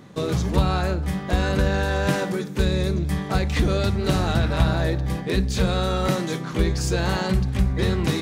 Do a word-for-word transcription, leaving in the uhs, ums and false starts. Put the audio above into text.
was wild and everything I could not hide. It turned to quicksand in the